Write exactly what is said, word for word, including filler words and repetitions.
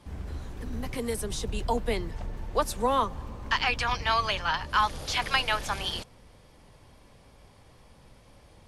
The mechanism should be open. What's wrong? I, I don't know, Layla. I'll check my notes on the...